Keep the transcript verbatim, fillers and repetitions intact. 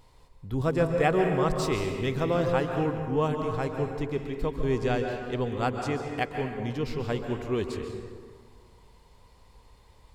দুহাজার তেরোর মার্চে মেঘালয় হাইকোর্ট গুয়াহাটি হাইকোর্ট থেকে পৃথক হয়ে যায় এবং রাজ্যের এখন নিজস্ব হাইকোর্ট রয়েছে।